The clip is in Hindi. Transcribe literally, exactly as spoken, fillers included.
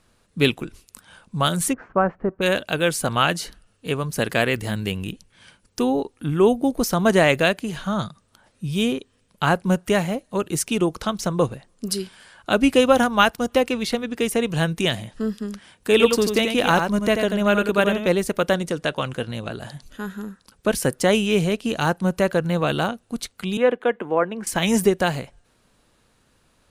बिल्कुल, मानसिक स्वास्थ्य पर अगर समाज एवं सरकारें ध्यान देंगी तो लोगों को समझ आएगा कि हाँ, ये आत्महत्या है और इसकी रोकथाम संभव है जी। अभी कई बार हम आत्महत्या के विषय में भी कई सारी भ्रांतियां हैं। कई लोग सोचते हैं कि आत्महत्या करने वालों के बारे में पहले से पता नहीं चलता कौन करने वाला है। हाँ हाँ। पर सच्चाई ये है कि आत्महत्या करने वाला कुछ क्लियर कट वार्निंग साइंस देता है